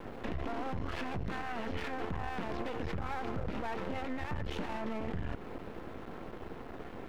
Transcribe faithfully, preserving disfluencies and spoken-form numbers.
Oh, her eyes, her eyes make the stars look like they're not shining.